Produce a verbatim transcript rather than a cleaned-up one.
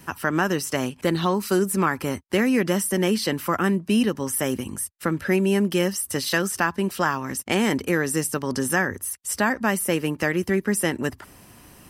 for Mother's Day, then Whole Foods Market. They're your destination for unbeatable savings, from premium gifts to show-stopping flowers and irresistible desserts. Start by saving thirty-three percent with